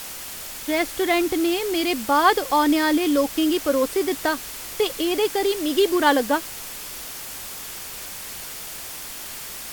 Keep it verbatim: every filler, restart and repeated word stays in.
Restaurant ने मेरे बाद औने आह्‌ले लोकें गी परोसी दित्ता ते एह्दे करी मिगी बुरा लग्गा।